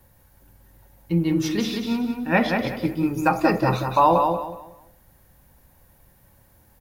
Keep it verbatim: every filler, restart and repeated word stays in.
In dem schlichten rechteckigen Satteldachbau